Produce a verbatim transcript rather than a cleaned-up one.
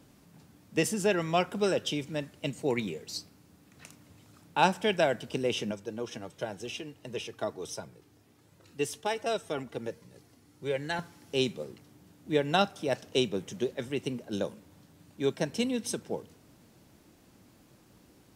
This is a remarkable achievement in four years. After the articulation of the notion of transition in the Chicago summit, despite our firm commitment, we are not able, we are not yet able to do everything alone. Your continued support